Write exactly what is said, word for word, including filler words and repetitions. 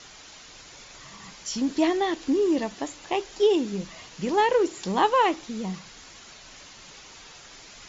Чемпионат мира по хоккею Беларусь-Словакия.